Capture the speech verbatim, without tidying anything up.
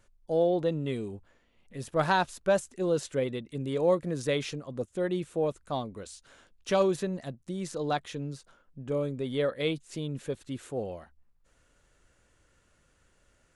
old and new, is perhaps best illustrated in the organization of the thirty-fourth Congress, chosen at these elections during the year eighteen fifty-four.